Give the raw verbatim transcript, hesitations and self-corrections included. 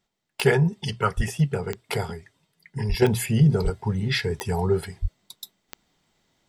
Ken y participe avec Carey, une jeune fille dont la pouliche a été enlevée.